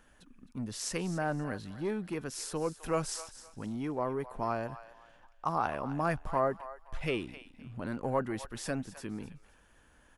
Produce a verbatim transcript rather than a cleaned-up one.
In the same manner as you give a sword thrust when you are required, I, on my part, pay when an order is presented to me.